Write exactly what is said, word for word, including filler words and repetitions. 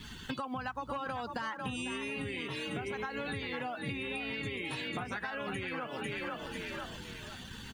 Como la cocorota, y va a sacar un libro, y va a sacar un libro, libro, libro.